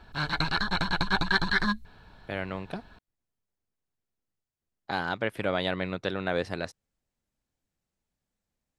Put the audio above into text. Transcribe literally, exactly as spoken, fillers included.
Pero nunca. Ah, prefiero bañarme en Nutella una vez a la